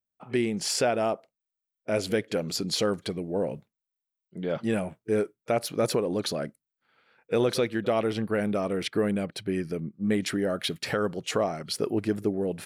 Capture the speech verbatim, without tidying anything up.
being set up as victims and served to the world. Yeah. You know, it, that's, that's what it looks like. It looks like your daughters and granddaughters growing up to be the matriarchs of terrible tribes that will give the world